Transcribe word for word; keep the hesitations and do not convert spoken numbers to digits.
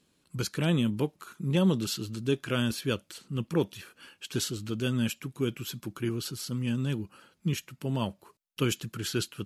Безкрайният Бог няма да създаде краен свят. Напротив, ще създаде нещо, което се покрива със самия Него. Нищо по-малко. Той ще присъства